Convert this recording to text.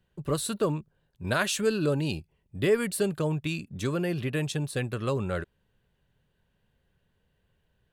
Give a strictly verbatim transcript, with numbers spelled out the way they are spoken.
ప్రస్తుతం నాష్విల్ లోని Davidson county juvenile detention సెంటర్లో ఉన్నాడు.